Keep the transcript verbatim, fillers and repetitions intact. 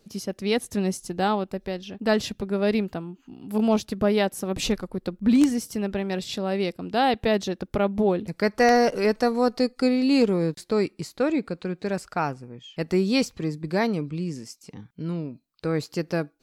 ответственности, да, вот опять же, дальше поговорим, там, вы можете бояться вообще какой-то близости, например, с человеком, да, опять же, это про боль. Так это, это вот и коррелирует с той историей, которую ты рассказываешь. Это и есть про избегание близости. Ну, то есть это